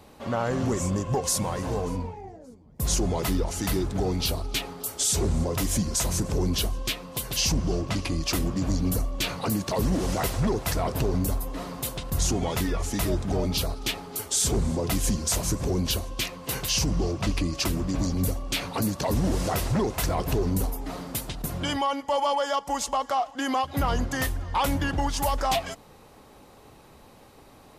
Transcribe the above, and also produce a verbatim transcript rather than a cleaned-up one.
Nice. When me bust my gun, somebody have to get gunshot. Somebody face have to punch up. Shoot out the cage through the window, and it a roll like blood clot thunder. Somebody have to get gunshot. Somebody face have to punch up. Shoot out the cage through the window, and it a roll like blood clot thunder. The manpower where you push back at the Mac ninety and the bushwhacker.